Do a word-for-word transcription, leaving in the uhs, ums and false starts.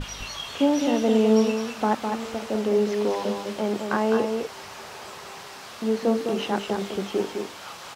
Kings Avenue, Bartlett Secondary School, and I. Yusof Ishak Institute.